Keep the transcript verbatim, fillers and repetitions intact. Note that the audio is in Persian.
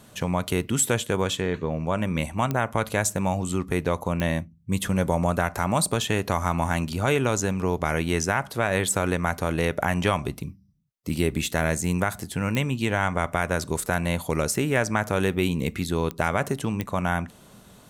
شما که دوست داشته باشه به عنوان مهمان در پادکست ما حضور پیدا کنه میتونه با ما در تماس باشه تا هماهنگی‌های لازم رو برای ضبط و ارسال مطالب انجام بدیم. دیگه بیشتر از این وقتتون رو نمیگیرم و بعد از گفتن خلاصه ای از مطالب این اپیزود دعوتتون میکنم